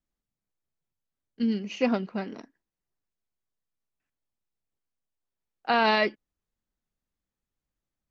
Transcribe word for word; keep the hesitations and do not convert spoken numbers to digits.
嗯，是很困难。呃，